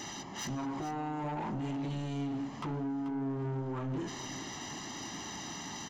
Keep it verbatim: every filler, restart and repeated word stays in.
Singapore nearly two hundred